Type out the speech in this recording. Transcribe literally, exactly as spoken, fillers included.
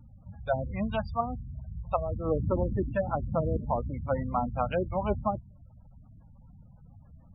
در این قسمت توجه داشته باشید که اکثر پارکینگ های این منطقه دو قسمت